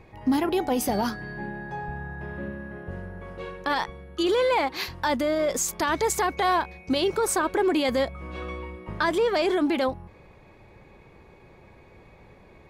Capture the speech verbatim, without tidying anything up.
மறுபடியும் பைசாவா? இல்ல இல்ல, அது ஸ்டார்டர் சாப்பிட்டா மெயின் கோர்ஸ் சாப்பிட முடியாது, அதுலயே வயிறு ரொம்பிடும்.